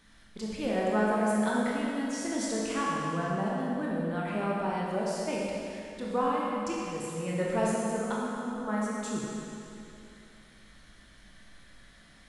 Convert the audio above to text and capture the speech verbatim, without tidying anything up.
It appeared while there is an unclean and sinister cavern where men and women are hailed by adverse fate to writhe ridiculously in the presence of uncompromising truth.